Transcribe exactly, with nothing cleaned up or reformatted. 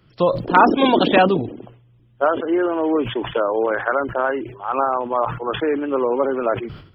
to taas ma maqashay adigu taas iyaduna way joogtaa oo way xiran tahay macnaha ma furashada midna loo maray laakiin